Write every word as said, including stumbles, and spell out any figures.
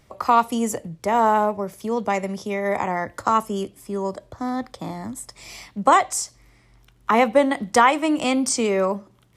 Coffees, duh, we're fueled by them here at our Coffee Fueled podcast. But I have been diving into